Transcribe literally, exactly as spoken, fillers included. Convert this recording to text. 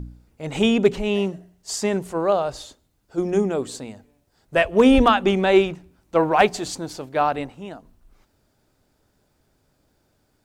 And He became sin for us who knew no sin, that we might be made the righteousness of God in Him.